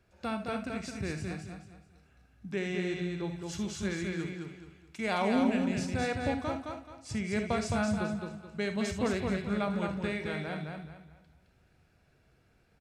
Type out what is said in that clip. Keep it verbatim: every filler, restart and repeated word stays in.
tanta tristeza de lo sucedido, que aún en esta época sigue pasando. Vemos, por ejemplo, la muerte de Galán.